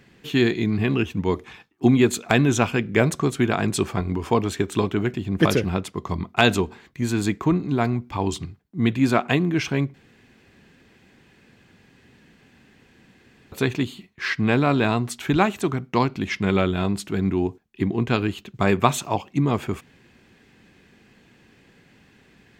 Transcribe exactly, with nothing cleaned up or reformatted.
Hier in Henrichenburg, um jetzt eine Sache ganz kurz wieder einzufangen, bevor das jetzt Leute wirklich einen Bitte. falschen Hals bekommen. Also, diese sekundenlangen Pausen mit dieser eingeschränkten tatsächlich schneller lernst, vielleicht sogar deutlich schneller lernst, wenn du im Unterricht bei was auch immer für